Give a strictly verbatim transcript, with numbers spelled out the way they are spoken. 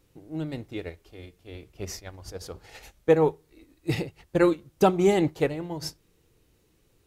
una mentira que, que, que seamos eso. Pero, pero también queremos